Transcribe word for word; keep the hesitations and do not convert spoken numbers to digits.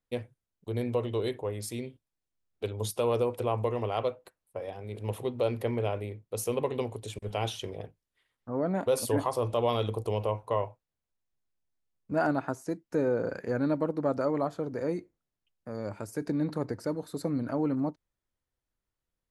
يا جونين برضو ايه كويسين بالمستوى ده، وبتلعب بره ملعبك، فيعني المفروض بقى نكمل عليه، بس انا برضو ما كنتش متعشم يعني. هو انا بس وحصل طبعا اللي كنت متوقعه. لا انا حسيت آه، يعني انا برضو بعد اول عشر دقايق آه، حسيت ان انتوا هتكسبوا، خصوصا من اول الماتش.